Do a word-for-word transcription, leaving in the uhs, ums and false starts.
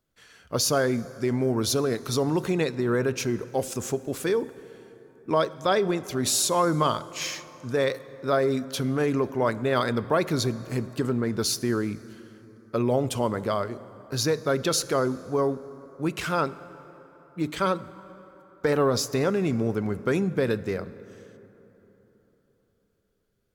I say they're more resilient because I'm looking at their attitude off the football field. Like, they went through so much that they, to me, look like now, and the Breakers had, had given me this theory a long time ago, is that they just go, well, we can't, you can't batter us down any more than we've been battered down.